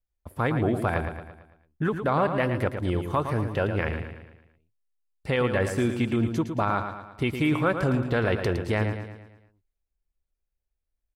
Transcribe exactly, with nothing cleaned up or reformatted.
Phái Mũ Vàng lúc đó đang gặp nhiều khó khăn trở ngại. Theo Đại sư Kidun Trúc Ba thì khi hóa thân trở lại trần gian,